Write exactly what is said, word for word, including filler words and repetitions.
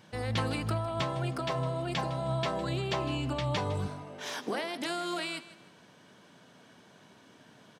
Where do we go, we go, we go, we go? Where do we